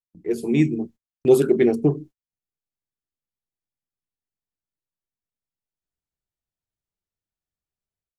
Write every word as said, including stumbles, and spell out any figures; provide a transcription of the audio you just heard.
eso mismo. No sé qué opinas tú.